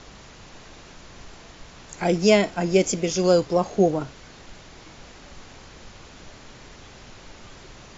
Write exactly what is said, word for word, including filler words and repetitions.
А я, а я тебе желаю плохого.